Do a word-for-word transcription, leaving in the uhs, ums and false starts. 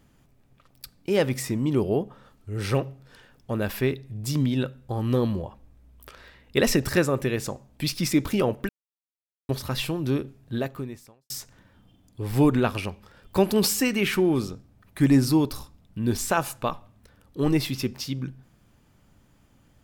Et avec ces mille euros, Jean en a fait dix mille en un mois. Et là, c'est très intéressant, puisqu'il s'est pris en pleine démonstration de la connaissance vaut de l'argent. Quand on sait des choses que les autres ne savent pas, on est susceptible